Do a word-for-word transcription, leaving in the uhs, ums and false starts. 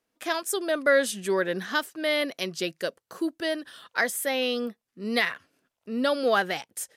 Council members Jordan Huffman and Jacob Coupin are saying, nah, no more of that.